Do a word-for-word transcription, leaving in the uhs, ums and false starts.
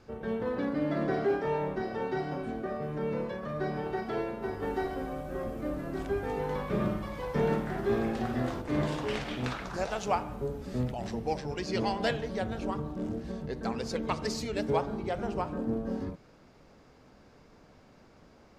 La joie. Bonjour, bonjour les hirondelles, il y a de la joie. Dans le ciel par-dessus les toits, il y a de la joie.